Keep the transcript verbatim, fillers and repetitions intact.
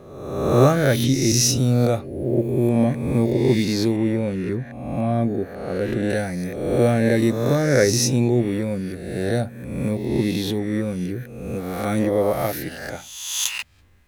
Bbanga ki erisinga okukuuma n'okukubiriza obuyonjo mu ago agatuliraanye? Rwanda ly'eggwanga erisinga obuyonjo era n'okukubiriza obuyonjo mu buvanjuba bwa Africa.